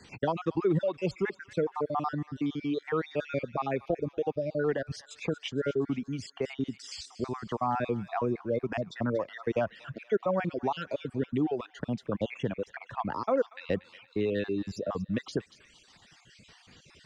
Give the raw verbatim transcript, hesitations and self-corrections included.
Down in the Blue Hill District, so on the area by Fulton Boulevard, Essex Church Road, East Gates, Willard Drive, Elliott Road, that general area, undergoing a lot of renewal and transformation. And what's going to come out of it is a mix of